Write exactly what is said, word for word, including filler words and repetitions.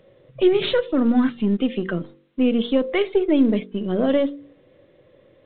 En ella formó a científicos, dirigió tesis de investigadores